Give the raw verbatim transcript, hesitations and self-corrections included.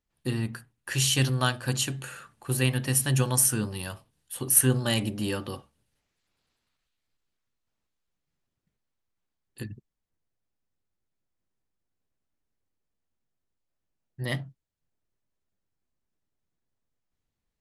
e, k- kış yarından kaçıp kuzeyin ötesine Jon'a sığınıyor. So- sığınmaya gidiyordu. E, Ne?